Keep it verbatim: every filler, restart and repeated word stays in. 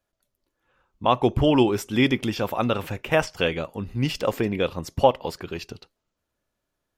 Marco Polo ist lediglich auf andere Verkehrsträger und nicht auf weniger Transport ausgerichtet.